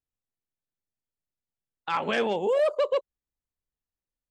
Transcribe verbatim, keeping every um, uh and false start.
¡A huevo! ¡Uh!